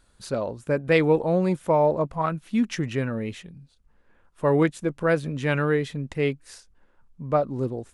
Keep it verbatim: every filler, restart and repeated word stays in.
themselves that they will only fall upon future generations, for which the present generation takes but little